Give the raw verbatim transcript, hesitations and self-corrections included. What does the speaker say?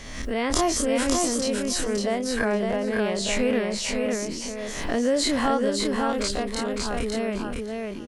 The anti-slavery sentiments were then regarded by many as traitorous, and those who held them did not expect to win popularity.